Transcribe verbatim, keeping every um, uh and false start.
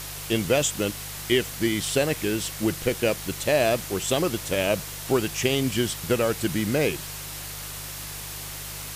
investment if the Senecas would pick up the tab or some of the tab for the changes that are to be made.